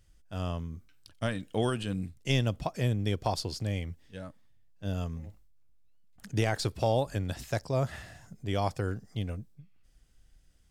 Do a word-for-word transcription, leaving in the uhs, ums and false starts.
Um, I mean, origin in a, in the apostle's name. Yeah. Um, the Acts of Paul and Thecla, the author, you know,